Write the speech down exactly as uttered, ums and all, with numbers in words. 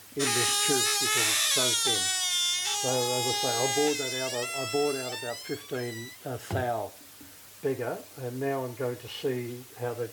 in this tube because it's so thin. So as I say, I bored that out. I, I bored out about fifteen uh, thou bigger, and now I'm going to see how the